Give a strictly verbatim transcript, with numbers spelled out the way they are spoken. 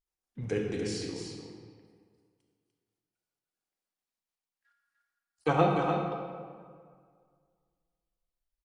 Bellissimo. Ah-ah, ah-ah.